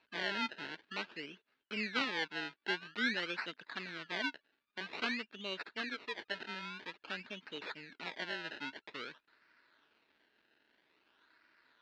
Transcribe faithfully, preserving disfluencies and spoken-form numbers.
An empath, Muffy, invariably gives due notice of the coming event, and some of the most wonderful specimens of concentration I ever listened to.